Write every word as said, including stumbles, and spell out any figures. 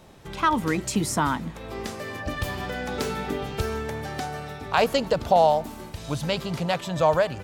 Calvary, Tucson. I think that Paul was making connections already.